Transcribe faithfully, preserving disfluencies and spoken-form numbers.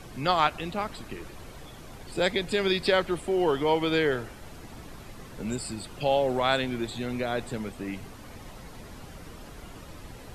not intoxicated. Second Timothy chapter four, go over there. And this is Paul writing to this young guy, Timothy.